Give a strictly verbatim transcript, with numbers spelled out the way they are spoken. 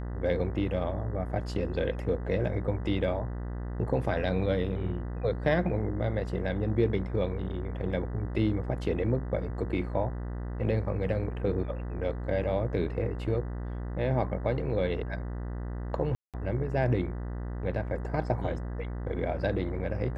về công ty đó và phát triển rồi lại thừa kế lại cái công ty đó, cũng không phải là người ừ. người khác mà ba mẹ chỉ làm nhân viên bình thường thì thành lập một công ty mà phát triển đến mức vậy cực kỳ khó, cho nên họ người đang thừa hưởng được cái đó từ thế hệ trước. Thế hoặc là có những người không hợp lắm với gia đình, người ta phải thoát ra khỏi gia đình, bởi vì ở gia đình thì người ta thấy